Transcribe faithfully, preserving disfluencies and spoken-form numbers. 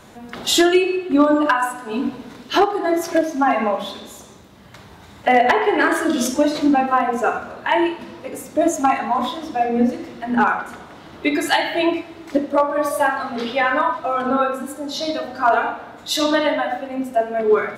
Surely you won't ask me, how can I express my emotions? Uh, I can answer this question by my example. I express my emotions by music and art, because I think the proper sun on the piano or no existent shade of color show better my feelings than my words.